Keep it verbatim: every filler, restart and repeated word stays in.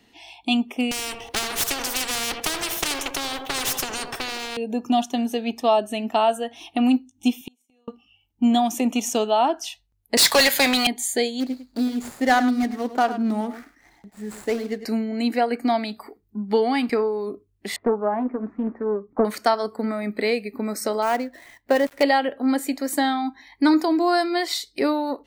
em que o estilo de vida é tão diferente e tão oposto do que, do que nós estamos habituados em casa, é muito difícil não sentir saudades. A escolha foi minha de sair e será minha de voltar de novo, de sair de um nível económico bom, em que eu estou bem, que eu me sinto confortável com o meu emprego e com o meu salário, para se calhar uma situação não tão boa, mas eu